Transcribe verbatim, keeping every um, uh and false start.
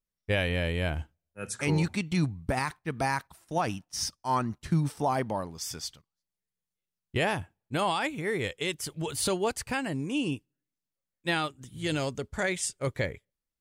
Yeah, yeah, yeah. That's cool. And you could do back-to-back flights on two flybarless systems. Yeah. No, I hear you. It's so what's kind of neat now, you know, the price. Okay.